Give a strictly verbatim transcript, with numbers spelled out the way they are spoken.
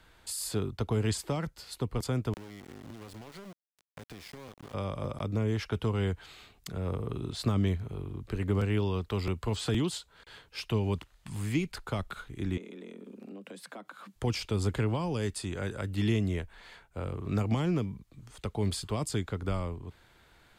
с, такой рестарт сто процентов невозможен. Это еще э, одна вещь, которая э, с нами э, переговорил тоже профсоюз, что вот вид как, или, или ну, то есть как почта закрывала эти отделения, э, нормально в такой ситуации, когда